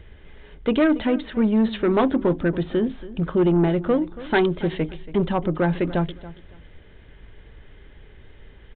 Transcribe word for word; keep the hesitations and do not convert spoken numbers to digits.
Daguerreotypes were used for multiple purposes, including medical, scientific, and topographic documents.